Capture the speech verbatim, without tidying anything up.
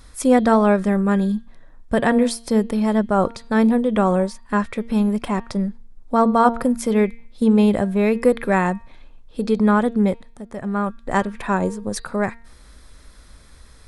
see a dollar of their money, but understood they had about nine hundred dollars after paying the captain. While Bob considered he made a very good grab, he did not admit that the amount advertised was correct.